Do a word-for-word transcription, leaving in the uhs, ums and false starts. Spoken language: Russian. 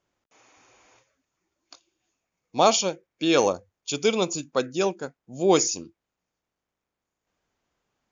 Маша пела четырнадцать подделка восемь.